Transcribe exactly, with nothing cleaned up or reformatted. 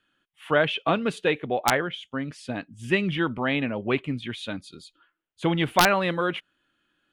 Fresh, unmistakable Irish Spring scent zings your brain and awakens your senses. So when you finally emerge